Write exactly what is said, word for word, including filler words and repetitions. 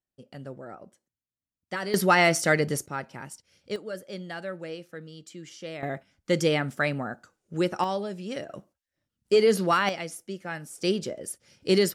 in the world. That is why I started this podcast. It was another way for me to share the damn framework with all of you. It is why I speak on stages. It is